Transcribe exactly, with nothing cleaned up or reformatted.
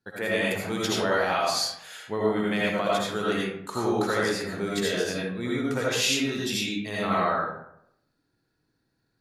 freaking kombucha warehouse where we made a bunch of really cool, crazy kombuchas, and we would put Sheila G in our